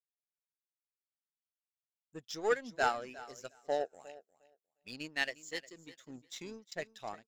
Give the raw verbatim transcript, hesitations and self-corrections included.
The Jordan Valley is a fault line, meaning that it sits in between two tectonic